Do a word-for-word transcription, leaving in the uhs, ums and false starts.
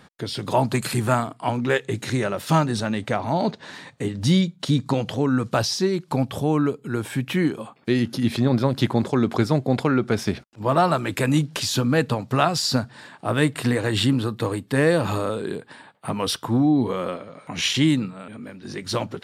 que ce grand écrivain anglais écrit à la fin des années quarante, et dit « Qui contrôle le passé, contrôle le futur ». Et il finit en disant « Qui contrôle le présent, contrôle le passé ». Voilà la mécanique qui se met en place avec les régimes autoritaires euh, à Moscou, euh, en Chine. Il y a même des exemples